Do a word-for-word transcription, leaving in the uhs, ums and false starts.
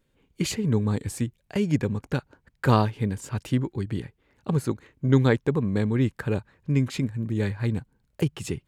ꯏꯁꯩ-ꯅꯣꯡꯃꯥꯏ ꯑꯁꯤ ꯑꯩꯒꯤꯗꯃꯛꯇ ꯀꯥ ꯍꯦꯟꯅ ꯁꯥꯊꯤꯕ ꯑꯣꯏꯕ ꯌꯥꯏ ꯑꯃꯁꯨꯡ ꯅꯨꯡꯉꯥꯏꯇꯕ ꯃꯦꯃꯣꯔꯤ ꯈꯔ ꯅꯤꯡꯁꯤꯡꯍꯟꯕ ꯌꯥꯏ ꯍꯥꯏꯅ ꯑꯩ ꯀꯤꯖꯩ꯫